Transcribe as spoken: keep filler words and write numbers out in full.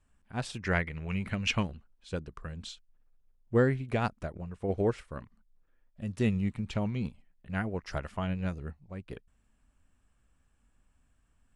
"Ask the dragon when he comes home," said the prince, "where he got that wonderful horse from, and then you can tell me, and I will try to find another like it."